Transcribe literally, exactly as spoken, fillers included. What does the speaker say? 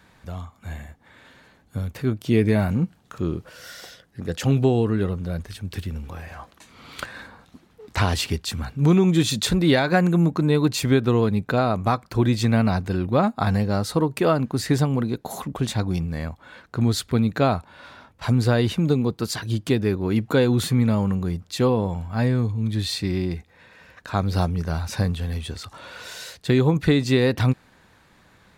네. 어, 태극기에 대한 그 그러니까 정보를 여러분들한테 좀 드리는 거예요. 다 아시겠지만. 문흥주 씨, 천디 야간 근무 끝내고 집에 들어오니까 막 돌이 지난 아들과 아내가 서로 껴안고 세상 모르게 콜콜 자고 있네요. 그 모습 보니까 밤사이 힘든 것도 싹 잊게 되고 입가에 웃음이 나오는 거 있죠. 아유, 흥주 씨 감사합니다. 사연 전해주셔서. 저희 홈페이지에 당